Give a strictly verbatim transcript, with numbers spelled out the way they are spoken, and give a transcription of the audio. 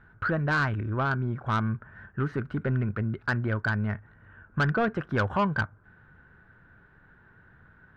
เพื่อนได้หรือว่ามีความรู้สึกที่เป็นหนึ่งเป็นอันเดียวกันเนี่ยมันก็จะเกี่ยวข้องกับ